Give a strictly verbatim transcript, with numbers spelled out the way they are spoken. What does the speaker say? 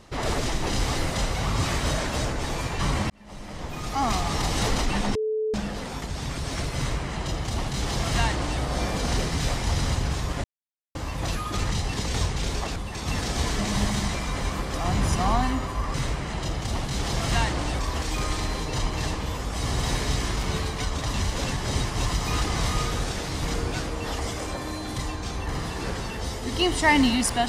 Keeps trying to use special